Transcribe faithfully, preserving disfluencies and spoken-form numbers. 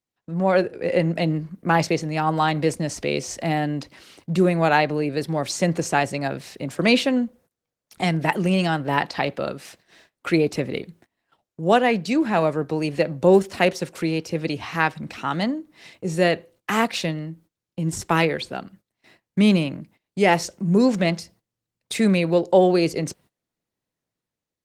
more in, in my space, in the online business space, and doing what I believe is more synthesizing of information and that leaning on that type of creativity. What I do, however, believe that both types of creativity have in common is that action inspires them. Meaning, yes, movement to me will always inspire.